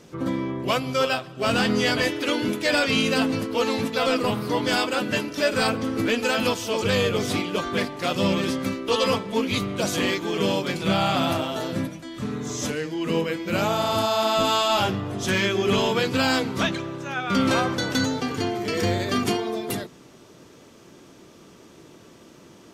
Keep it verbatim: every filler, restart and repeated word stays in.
Cuando la guadaña me trunque la vida, con un clavel rojo me habrán de enterrar. Vendrán los obreros y los pescadores, todos los burguistas seguro vendrán. Seguro vendrán, seguro vendrán.